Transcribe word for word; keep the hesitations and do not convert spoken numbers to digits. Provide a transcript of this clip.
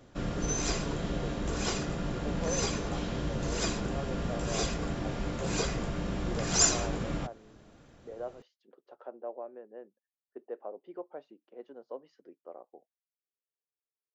네다섯 시쯤 도착한다고 하면은 그때 바로 픽업할 수 있게 해 주는 서비스도 있더라고.